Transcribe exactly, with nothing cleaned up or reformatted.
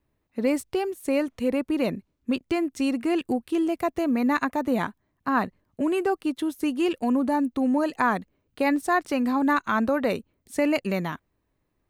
ᱨᱮᱥᱴᱮᱢ ᱥᱮᱞ therapy ᱨᱮᱱ ᱢᱤᱫᱴᱟᱝ ᱪᱤᱨᱜᱟᱹᱞ ᱩᱠᱤᱞ ᱞᱮᱠᱟᱛᱮ ᱢᱮᱱᱟᱜ ᱟᱠᱟᱫᱮᱭᱟ ᱟᱨ ᱩᱱᱤ ᱫᱚ ᱠᱤᱪᱷᱩ ᱥᱤᱜᱤᱞ ᱚᱱᱩᱫᱟᱱ ᱛᱩᱢᱟᱹᱞ ᱟᱨ ᱠᱮᱱᱥᱟᱨ ᱪᱮᱸᱜᱷᱟᱣᱱᱟ ᱟᱸᱫᱳᱲ ᱨᱮᱭ ᱥᱮᱞᱮᱫ ᱞᱮᱱᱟ ᱾